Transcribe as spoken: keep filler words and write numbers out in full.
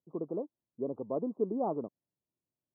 கொடுக்கல, எனக்கு பதில் சொல்லியே ஆகணும்.